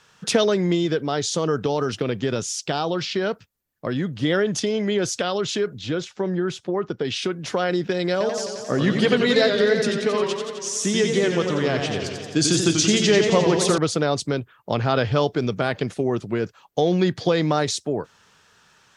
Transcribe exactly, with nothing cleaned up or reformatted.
telling me that my son or daughter is going to get a scholarship? Are you guaranteeing me a scholarship just from your sport that they shouldn't try anything else? Are you, Are you giving, giving me that guarantee, Coach? See again what the reaction is. This, this is the T J public service announcement on how to help in the back and forth with Only Play My Sport.